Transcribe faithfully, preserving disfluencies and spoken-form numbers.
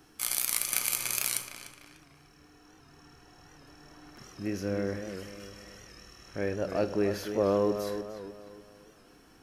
These are probably the ugliest worlds